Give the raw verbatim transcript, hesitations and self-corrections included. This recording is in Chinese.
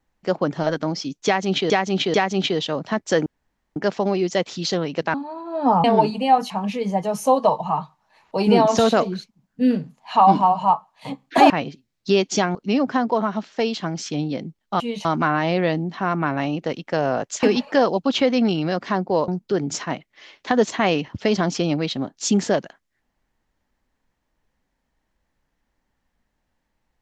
一个混合的东西加进去加进去加进去的时候，它整个风味又再提升了一个档。哦，嗯、我一定要尝试一下，叫 Sodo 哈，我一定要试一试。嗯，嗯好好好。海椰浆，你有看过它？它非常显眼啊、呃呃！马来人他马来的一个菜，有一个我不确定你有没有看过炖菜，它的菜非常显眼，为什么？青色的。